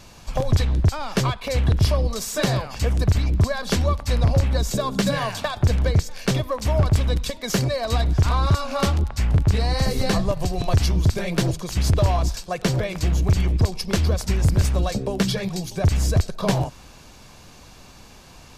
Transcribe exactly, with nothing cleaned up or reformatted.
Hold it, uh, I can't control the sound. If the beat grabs you up, then hold yourself down. Cap the bass, give a roar to the kick and snare. Like, uh-huh, yeah, yeah. I love it when my jewels dangles, cause we stars like the Bengals. When you approach me, address me as Mister like Bojangles. That's to set the calm.